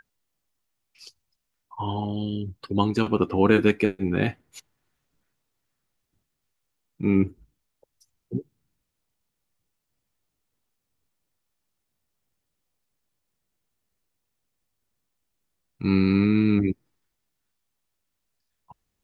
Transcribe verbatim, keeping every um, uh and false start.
어, 도망자보다 더 오래됐겠네. 음, 음,